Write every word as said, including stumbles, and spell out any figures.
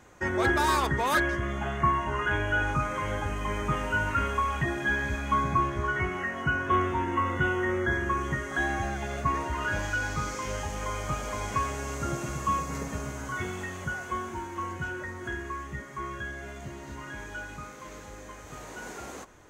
Pode mal, pode.